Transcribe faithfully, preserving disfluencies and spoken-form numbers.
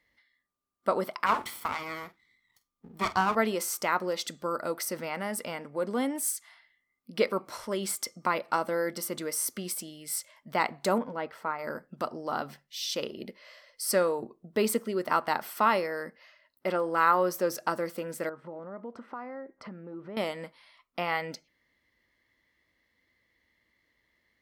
But without fire, the already established bur oak savannas and woodlands get replaced by other deciduous species that don't like fire but love shade. So basically without that fire, it allows those other things that are vulnerable to fire to move in and